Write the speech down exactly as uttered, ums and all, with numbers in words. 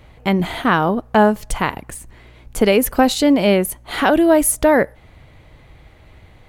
and how of tags. Today's question is, how do I start?